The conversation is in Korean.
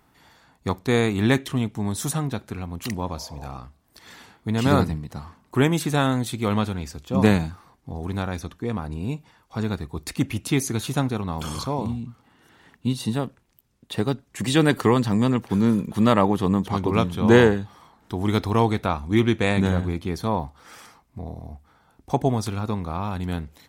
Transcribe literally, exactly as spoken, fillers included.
역대 일렉트로닉 부문 수상작들을 한번 쭉 모아봤습니다. 왜냐하면 됩니다. 그래미 시상식이 얼마 전에 있었죠. 네. 어, 우리나라에서도 꽤 많이 화제가 됐고 특히 비티에스가 시상자로 나오면서 이, 이 진짜 제가 주기 전에 그런 장면을 보는구나라고 저는 정말 놀랍죠. 네. 또 우리가 돌아오겠다, we'll be back이라고 네. 얘기해서 뭐 퍼포먼스를 하던가 아니면